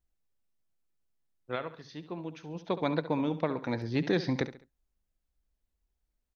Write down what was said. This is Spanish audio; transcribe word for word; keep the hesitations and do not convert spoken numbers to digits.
Claro que sí, con mucho gusto. Cuenta conmigo para lo que necesites. ¿En qué